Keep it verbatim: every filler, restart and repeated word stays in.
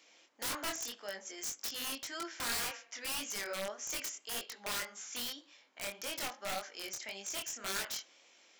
Number sequence is T two five three zero six eight one C and date of birth is twenty-sixth March